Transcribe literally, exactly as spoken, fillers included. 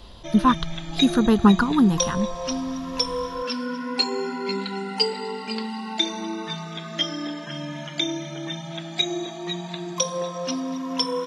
In fact, he forbade my going again.